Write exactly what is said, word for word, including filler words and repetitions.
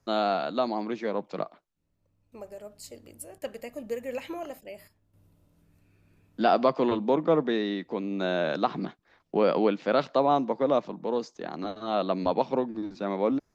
آه لا، ما عمريش جربته، لا. ما جربتش البيتزا؟ طب بتاكل برجر لحمة ولا فراخ؟ لا، باكل البرجر بيكون آه، لحمة. و- والفراخ طبعا باكلها في البروست. يعني انا لما بخرج زي ما بقول